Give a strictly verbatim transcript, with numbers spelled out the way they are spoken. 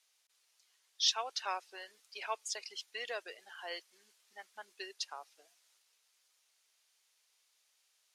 Schautafeln, die hauptsächlich Bilder beinhalten, nennt man Bildtafeln.